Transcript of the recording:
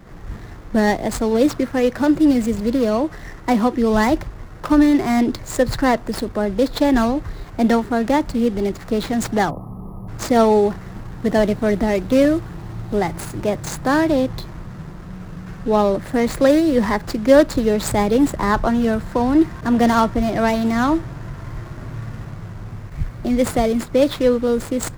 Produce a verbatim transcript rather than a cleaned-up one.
But as always, before you continue this video, I hope you like, comment and subscribe to support this channel, and don't forget to hit the notifications bell. So without any further ado, let's get started. Well, firstly, you have to go to your settings app on your phone. I'm gonna open it right now. In the settings page, you will see